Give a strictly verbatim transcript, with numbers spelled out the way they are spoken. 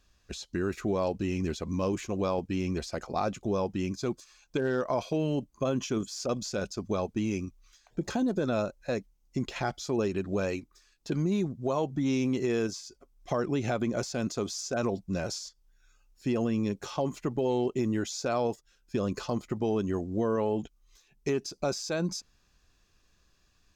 There's spiritual well-being, there's emotional well-being, there's psychological well-being. So there are a whole bunch of subsets of well-being, but kind of in a, a encapsulated way. To me, well-being is partly having a sense of settledness, feeling comfortable in yourself, feeling comfortable in your world. It's a sense